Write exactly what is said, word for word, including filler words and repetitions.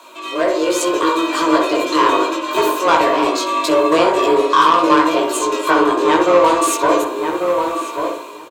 We're using our collective power, the Flutter Edge, to win in our markets from the number one sport, number one sport.